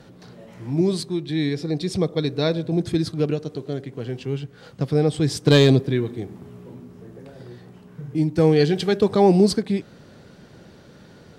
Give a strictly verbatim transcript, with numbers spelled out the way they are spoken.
músico de excelentíssima qualidade. Estou muito feliz que o Gabriel está tocando aqui com a gente hoje. Está fazendo a sua estreia no trio aqui. Então, e a gente vai tocar uma música que